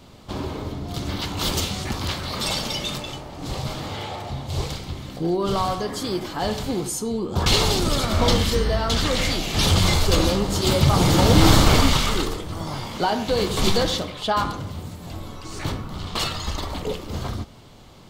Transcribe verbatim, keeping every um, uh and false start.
古老的祭坛复苏了，控制两座祭坛就能解放龙骑士。蓝队取得首杀。